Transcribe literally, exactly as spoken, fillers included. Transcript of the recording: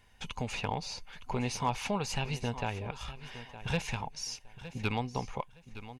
toute confiance, connaissant à fond le service d'intérieur, référence, demande d'emploi.